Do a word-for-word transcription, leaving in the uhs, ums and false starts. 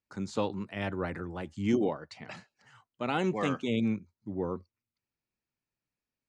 consultant ad writer like you are, Tim. But I'm were. thinking, were,